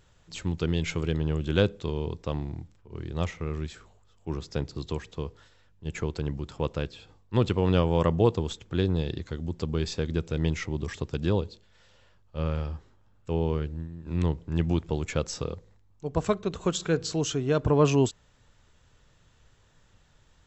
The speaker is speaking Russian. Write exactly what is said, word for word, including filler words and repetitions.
чему-то меньше времени уделять, то там и наша жизнь хуже станет из-за того, что мне чего-то не будет хватать. Ну, типа у меня работа, выступление, и как будто бы если я где-то меньше буду что-то делать, э, то ну, не будет получаться. Ну, по факту ты хочешь сказать, слушай, я провожу